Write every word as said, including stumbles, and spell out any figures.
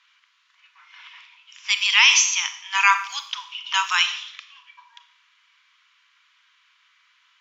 Собирайся на работу давай.